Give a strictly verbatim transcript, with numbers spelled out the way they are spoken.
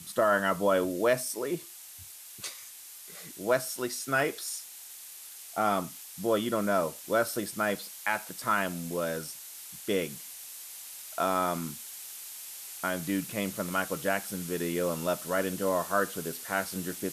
starring our boy Wesley. Wesley Snipes. Um, boy, you don't know. Wesley Snipes at the time was big. Um, um, dude came from the Michael Jackson video and leapt right into our hearts with his Passenger